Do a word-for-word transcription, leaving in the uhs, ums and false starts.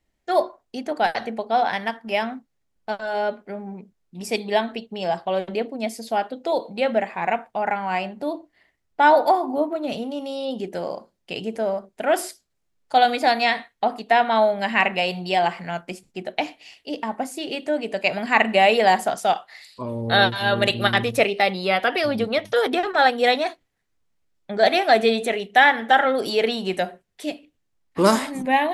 Tuh, itu Kak, tipe kalau anak yang eh, belum bisa dibilang pick me lah. Kalau dia punya sesuatu tuh, dia berharap orang lain tuh tahu, oh gue punya ini nih, gitu. Kayak gitu. Terus, kalau misalnya, oh kita mau ngehargain dia lah, notice gitu. Eh, ih apa sih itu gitu. Kayak menghargai lah, sok-sok eh, menikmati Oh, cerita dia. Tapi ujungnya tuh dia malah ngiranya, enggak dia nggak jadi cerita, ntar lu iri gitu. Kayak lah, apaan bang?